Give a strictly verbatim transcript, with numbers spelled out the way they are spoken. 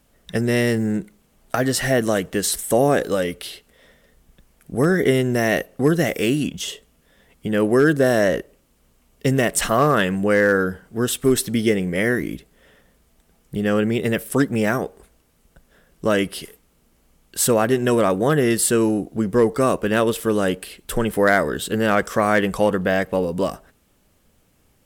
And then I just had like this thought, like, we're in that, we're that age, you know, we're that, in that time where we're supposed to be getting married. You know what I mean? And it freaked me out. Like, so I didn't know what I wanted, so we broke up, and that was for like twenty-four hours. And then I cried and called her back, blah, blah, blah.